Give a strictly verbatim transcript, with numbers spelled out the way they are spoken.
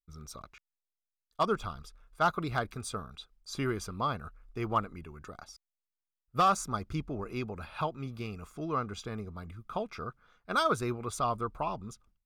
and such. Other times, faculty had concerns, serious and minor, they wanted me to address. Thus, my people were able to help me gain a fuller understanding of my new culture, and I was able to solve their problems